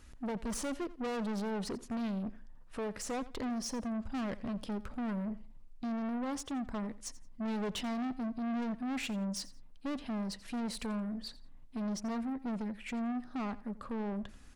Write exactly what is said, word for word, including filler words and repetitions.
The Pacific well deserves its name, for except in the southern part at Cape Horn, and in the western parts, near the China and Indian Oceans, it has few storms, and is never either extremely hot or cold.